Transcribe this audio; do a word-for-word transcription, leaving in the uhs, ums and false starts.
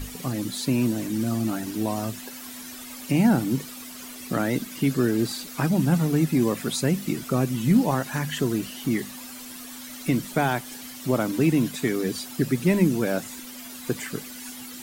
I am seen, I am known, I am loved. And, right, Hebrews, I will never leave you or forsake you. God, you are actually here. In fact, what I'm leading to is you're beginning with the truth.